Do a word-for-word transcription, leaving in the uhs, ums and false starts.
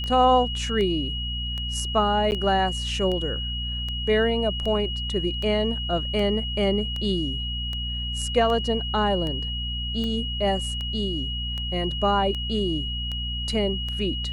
Tall tree, spyglass shoulder, bearing a point to the N of N N E. Skeleton Island, E S E, and by E, ten feet.